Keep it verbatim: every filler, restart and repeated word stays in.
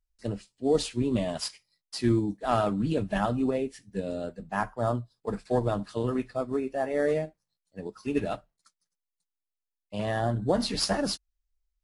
going to force Remask to uh, reevaluate the, the background or the foreground color recovery of that area, and it will clean it up. And once you're satisfied